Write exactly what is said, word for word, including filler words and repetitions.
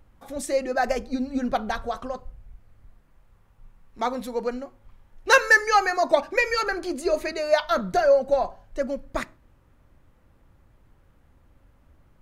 foncer de bagaille une une pas d'accord avec l'autre. Ma kon tu comprendre non? Non même yo même encore, même yo même qui dit au fédéré en dedans encore, t'es gon pack